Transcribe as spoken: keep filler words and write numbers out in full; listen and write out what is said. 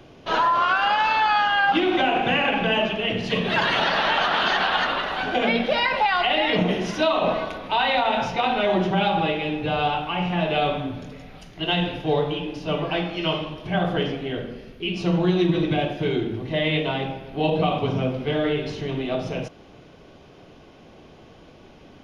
You've got bad imagination. We can't help it. Anyway, so I, uh, Scott and I were traveling, and uh, I had um, the night before eaten some. I, you know, paraphrasing here, eat some really, really bad food. Okay, and I woke up with a very extremely upset.